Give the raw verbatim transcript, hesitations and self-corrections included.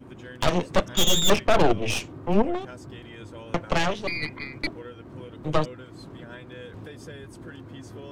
The journey is Cascadia is all about. What are the political motives behind it? They say it's pretty peaceful.